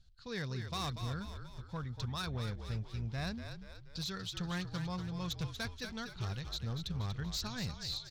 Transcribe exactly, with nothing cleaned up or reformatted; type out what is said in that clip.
Clearly, Wagner, according to my way of thinking then, deserves to rank among the most effective narcotics known to modern science.